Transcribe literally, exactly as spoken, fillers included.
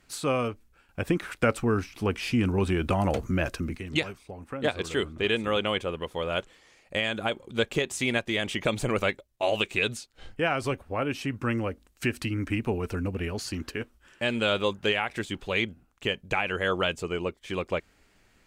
Uh, I think that's where like she and Rosie O'Donnell met and became yeah. lifelong friends. Yeah, it's true. They didn't really know each other before that. And I, the kit scene at the end, she comes in with like all the kids. Yeah, I was like, why does she bring like fifteen people with her? Nobody else seemed to. And the the, the actress who played Kit dyed her hair red, so they looked. She looked like